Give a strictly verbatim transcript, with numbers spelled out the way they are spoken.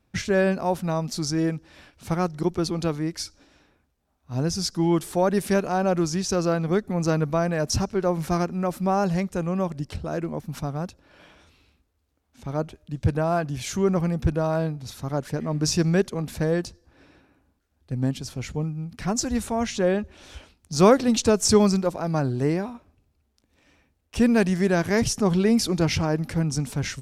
Stellen Aufnahmen zu sehen. Fahrradgruppe ist unterwegs. Alles ist gut. Vor dir fährt einer, du siehst da seinen Rücken und seine Beine. Er zappelt auf dem Fahrrad und auf einmal hängt da nur noch die Kleidung auf dem Fahrrad. Fahrrad, die Pedalen, die Schuhe noch in den Pedalen. Das Fahrrad fährt noch ein bisschen mit und fällt. Der Mensch ist verschwunden. Kannst du dir vorstellen, Säuglingsstationen sind auf einmal leer. Kinder, die weder rechts noch links unterscheiden können, sind verschwunden.